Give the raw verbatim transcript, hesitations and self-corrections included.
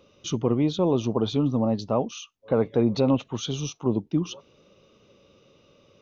Supervisa les operacions de maneig d'aus, caracteritzant els processos productius